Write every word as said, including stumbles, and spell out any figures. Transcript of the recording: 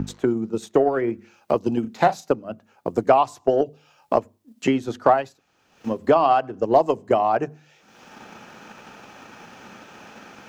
to the story of the New Testament, of the gospel of Jesus Christ, of God, the love of God.